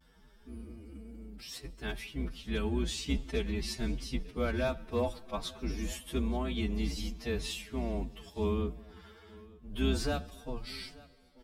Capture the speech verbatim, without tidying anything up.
C'est un film qui là aussi t'a laissé un petit peu à la porte parce que justement il y a une hésitation entre deux approches.